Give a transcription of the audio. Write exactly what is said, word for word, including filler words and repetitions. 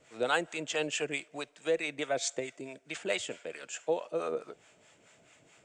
of the nineteenth century with very devastating deflation periods. Or, uh,